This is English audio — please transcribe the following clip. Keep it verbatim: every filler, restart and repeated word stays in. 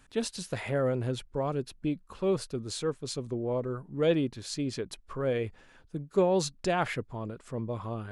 Just as the heron has brought its beak close to the surface of the water, ready to seize its prey, the gulls dash upon it from behind.